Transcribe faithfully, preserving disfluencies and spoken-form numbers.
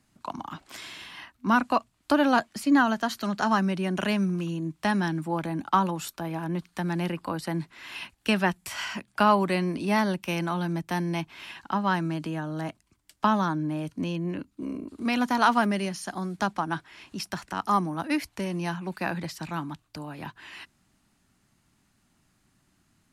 Sarkomaa. Marko, todella sinä olet astunut Avainmedian remmiin tämän vuoden alusta ja nyt tämän erikoisen kevätkauden jälkeen olemme tänne Avainmedialle palanneet, niin meillä täällä Avainmediassa on tapana istahtaa aamulla yhteen ja lukea yhdessä Raamattua ja